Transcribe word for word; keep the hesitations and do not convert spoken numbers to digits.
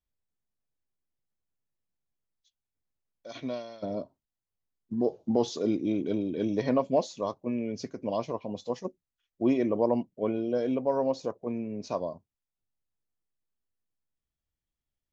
احنا ب- بص ال- ال- ال- اللي هنا في مصر هتكون سكة من عشرة خمستاشر، واللي بره واللي بره مصر هتكون سبعة.